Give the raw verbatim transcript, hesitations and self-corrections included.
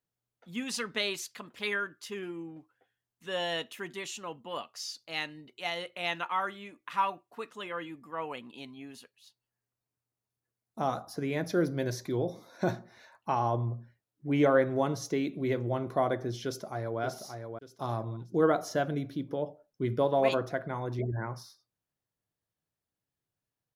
user base compared to the traditional books, and and are you how quickly are you growing in users? Uh, so the answer is minuscule. um, we are in one state. We have one product that's just iOS. Just iOS. Um, we're about seventy people. We've built all Wait. of our technology in-house.